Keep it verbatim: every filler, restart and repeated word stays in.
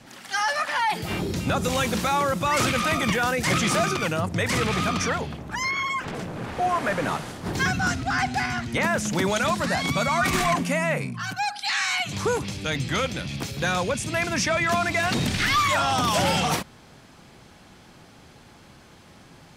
I'm okay! Nothing like the power of positive thinking, Johnny. If she says it enough, maybe it'll become true. Or maybe not. I'm on Wipeout! Yes, we went over that, but are you okay? I'm okay! Whew, thank goodness. Now, what's the name of the show you're on again? Oh.